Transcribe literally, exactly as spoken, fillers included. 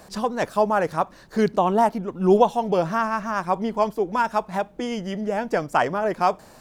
ชอบแต่เข้ามาเลยครับคือตอนแรกที่รู้ว่าห้องเบอร์ห้าห้าห้าครับมีความสุขมากครับแฮปปี้ยิ้มแย้มแจ่มใสมากเลยครับ